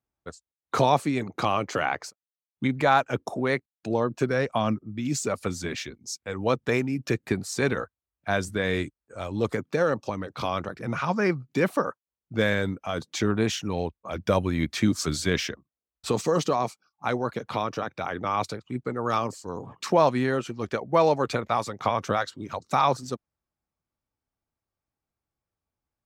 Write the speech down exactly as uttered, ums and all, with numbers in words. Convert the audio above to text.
Coffee and contracts. We've got a quick blurb today on visa physicians and what they need to consider as they uh, look at their employment contract and how they differ than a traditional uh, W two physician. So first off, I work at Contract Diagnostics. We've been around for twelve years. We've looked at well over ten thousand contracts. We help thousands of